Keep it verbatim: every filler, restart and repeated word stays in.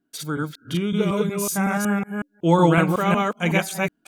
for Dugo or Renfro, I guess.